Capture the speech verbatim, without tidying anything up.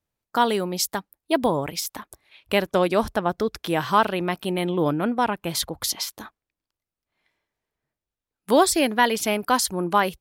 kaliumista ja boorista, kertoo johtava tutkija Harri Mäkinen Luonnonvarakeskuksesta. Vuosien väliseen kasvun vaihtoehtoon